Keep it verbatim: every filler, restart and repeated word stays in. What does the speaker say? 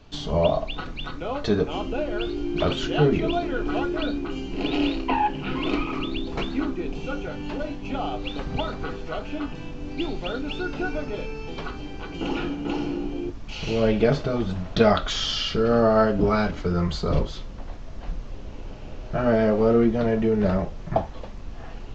So, nope, to the... Not there. Oh, screw you. Later, partner. You did such a great job with the part construction. You've earned a certificate. Well, I guess those ducks sure are glad for themselves. Alright, what are we gonna do now?